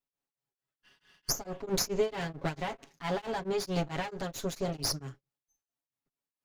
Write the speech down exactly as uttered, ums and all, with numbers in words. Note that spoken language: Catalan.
Se'l considera enquadrat a l'ala més liberal del socialisme.